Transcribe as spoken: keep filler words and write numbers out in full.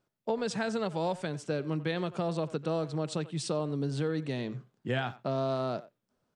Ole Miss has enough offense that when Bama calls off the dogs, much like you saw in the Missouri game. Yeah. Uh,